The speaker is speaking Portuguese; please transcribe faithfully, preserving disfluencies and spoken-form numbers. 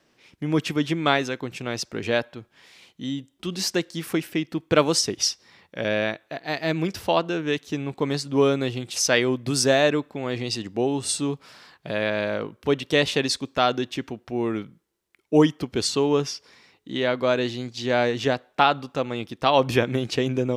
me motiva demais a continuar esse projeto. E tudo isso daqui foi feito para vocês. É, é, é muito foda ver que no começo do ano a gente saiu do zero com a agência de bolso. É, o podcast era escutado tipo por oito pessoas. E agora a gente já, já tá do tamanho que tá. Obviamente ainda não